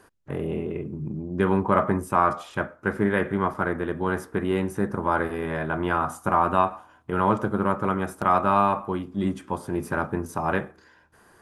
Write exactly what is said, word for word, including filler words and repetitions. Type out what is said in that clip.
E devo ancora pensarci, cioè preferirei prima fare delle buone esperienze, trovare la mia strada e una volta che ho trovato la mia strada, poi lì ci posso iniziare a pensare.